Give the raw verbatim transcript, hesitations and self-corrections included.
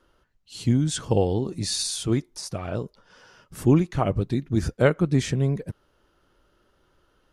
Hughes Hall is suite style, fully carpeted with air conditioning and